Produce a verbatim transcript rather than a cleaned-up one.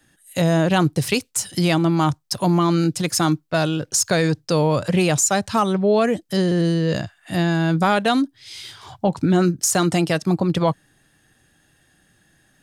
eh, räntefritt genom att om man till exempel ska ut och resa ett halvår i eh, världen och men sen tänker att man kommer tillbaka